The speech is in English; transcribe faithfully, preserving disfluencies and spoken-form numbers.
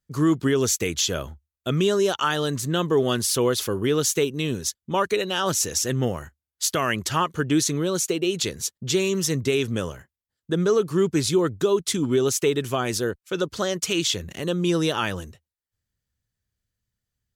Group Real Estate Show, Amelia Island's number one source for real estate news, market analysis, and more. Starring top producing real estate agents, James and Dave Miller. The Miller Group is your go-to real estate advisor for the Plantation and Amelia Island.